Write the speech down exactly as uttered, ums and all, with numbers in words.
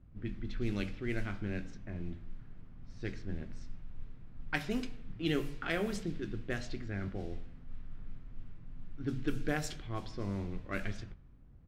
be between like three and a half minutes and six minutes. I think, you know, I always think that the best example, the, the best pop song, or I suppose,